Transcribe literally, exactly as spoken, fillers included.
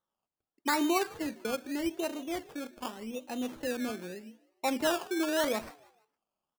Mae modd gwybod neu gerdded trwy'r cae yn y lle newydd, ond ewch nôl eich